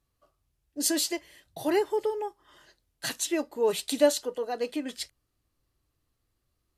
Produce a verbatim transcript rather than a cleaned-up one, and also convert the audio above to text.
そしてこれほどの活力を引き出すことができる